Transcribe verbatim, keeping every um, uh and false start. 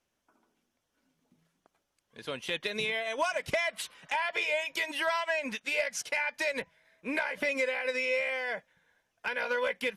This one chipped in the air, and what a catch! Abby Aitken-Drummond, the ex-captain, knifing it out of the air. Another wicket